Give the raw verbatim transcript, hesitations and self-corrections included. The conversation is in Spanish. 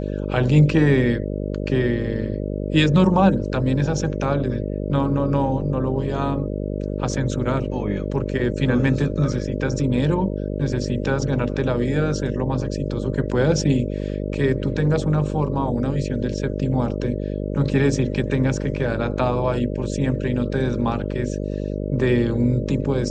alguien que, que, y es normal, también es aceptable, no, no, no, no lo voy a, a censurar, Obvio, porque todo eso finalmente está bien. necesitas dinero, necesitas ganarte la vida, ser lo más exitoso que puedas y que tú tengas una forma o una visión del séptimo arte no quiere decir que tengas que quedar atado ahí por siempre y no te desmarques de un tipo de